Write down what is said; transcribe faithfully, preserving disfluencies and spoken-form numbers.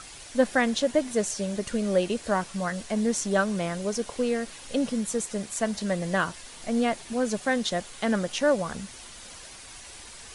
The friendship existing between Lady Throckmorton and this young man was a queer, inconsistent sentiment enough, and yet was a friendship, and a mature one.